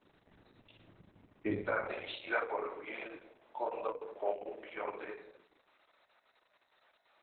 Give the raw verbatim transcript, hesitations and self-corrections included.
Está tejida por miel con, con un guión de